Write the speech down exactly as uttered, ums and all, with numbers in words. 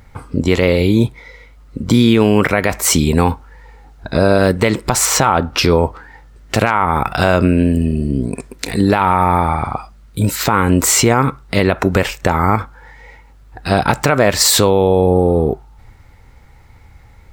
direi, di un ragazzino, eh, del passaggio tra um, la infanzia e la pubertà, eh, attraverso